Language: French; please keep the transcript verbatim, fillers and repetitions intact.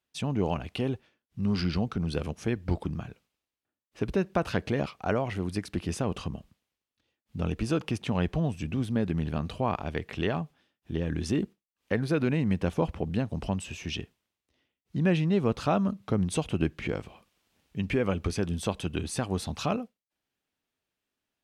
durant laquelle nous jugeons que nous avons fait beaucoup de mal. C'est peut-être pas très clair, alors je vais vous expliquer ça autrement. Dans l'épisode questions-réponses du douze mai deux mille vingt-trois avec Léa, Léa Lezé, elle nous a donné une métaphore pour bien comprendre ce sujet. Imaginez votre âme comme une sorte de pieuvre. Une pieuvre, elle possède une sorte de cerveau central.